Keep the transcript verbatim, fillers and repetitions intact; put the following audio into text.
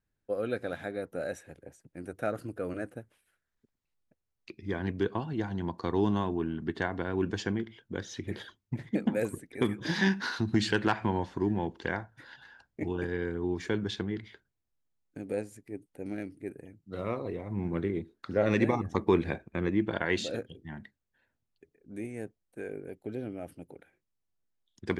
واقول لك على حاجه اسهل اسهل، انت تعرف مكوناتها؟ يعني ب... اه يعني مكرونة والبتاع بقى والبشاميل بس كده. بس كده. وشوية لحمة مفرومة وبتاع و... وشوية بشاميل. بس كده تمام كده يعني. اه يا عم، امال ايه؟ لا انا دي لا بعرف يعني اكلها، انا دي بقى عشق بقى يعني. ديت، آه، كلنا بنعرف ناكلها. انت